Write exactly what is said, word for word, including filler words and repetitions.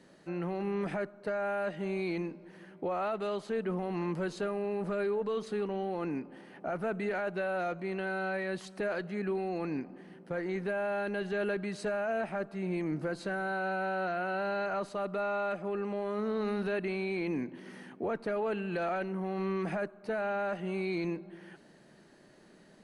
عنهم حتى حين وأبصرهم فسوف يبصرون أفبعذابنا يستعجلون فإذا نزل بساحتهم فساء صباح المنذرين وتول عنهم حتى حين